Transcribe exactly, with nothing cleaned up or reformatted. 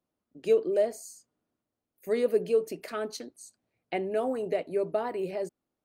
guiltless, free of a guilty conscience, and knowing that your body has